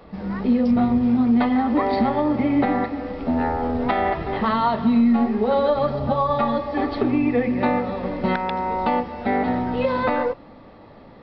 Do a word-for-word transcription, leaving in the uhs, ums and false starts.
Your mama never told him how he was supposed to treat a girl.